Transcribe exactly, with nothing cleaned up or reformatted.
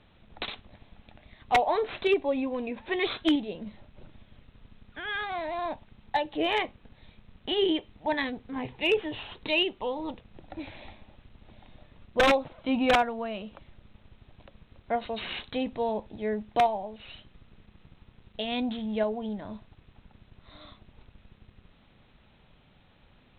I'll unstaple you when you finish eating. Uh, I can't eat when I'm, my face is stapled. Well, figure out a way. Or else I'll staple your balls. And your wiener.